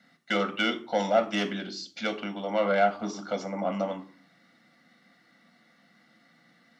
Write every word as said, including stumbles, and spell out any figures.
gördüğü konular diyebiliriz. Pilot uygulama veya hızlı kazanım anlamında.